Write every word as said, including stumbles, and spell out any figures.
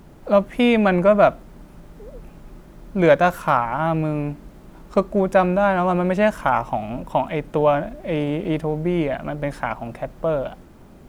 แล้วพี่มันก็แบบเหลือแต่ขามึงคือกูจำได้นะว่ามันไม่ใช่ขาของของไอตัวไอไอโทบี้อ่ะมันเป็นขาของแคปเปอร์อ่ะ